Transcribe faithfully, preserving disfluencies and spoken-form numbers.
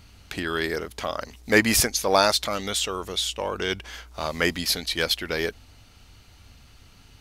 period of time. Maybe since the last time this service started, uh, maybe since yesterday at